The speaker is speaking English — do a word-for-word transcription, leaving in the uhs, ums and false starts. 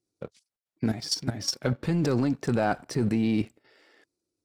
Nice, nice. I've pinned a link to that to the